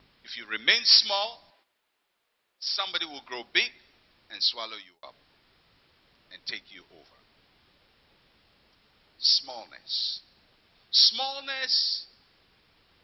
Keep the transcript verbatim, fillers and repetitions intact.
If you remain small, somebody will grow big and swallow you up and take you over. Smallness. Smallness